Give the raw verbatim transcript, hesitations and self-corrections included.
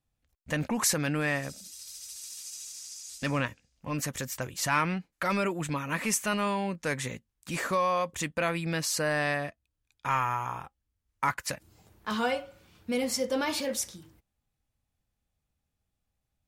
Ten kluk se jmenuje... Nebo ne, on se představí sám. Kameru už má nachystanou, takže ticho, připravíme se a akce. Ahoj, jmenuji se Tomáš Hrbský.